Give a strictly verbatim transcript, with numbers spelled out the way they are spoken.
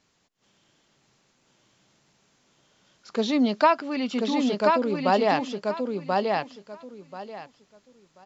скажи мне как вылечить уши которые болят